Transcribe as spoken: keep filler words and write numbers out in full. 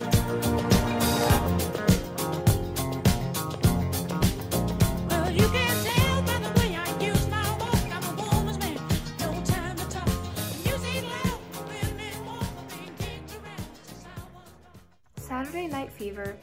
Saturday Night Fever